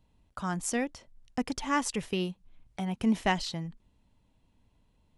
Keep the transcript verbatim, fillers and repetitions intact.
concert, a catastrophe, and a confession.